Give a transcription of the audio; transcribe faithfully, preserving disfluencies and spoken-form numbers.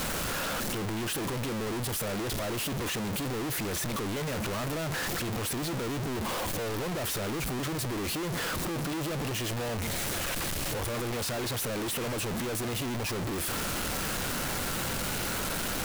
Το Υπουργείο Εξωτερικών και Εμπορίου της Αυστραλίας παρέχει προξενική βοήθεια στην οικογένεια του άνδρα και υποστηρίζει περίπου ογδόντα Αυστραλίους που βρίσκονται στην περιοχή που πλήγει από το σεισμό. Ο θάνατος μιας άλλης Αυστραλής, το όνομα της οποίας δεν έχει δημοσιοποιηθεί.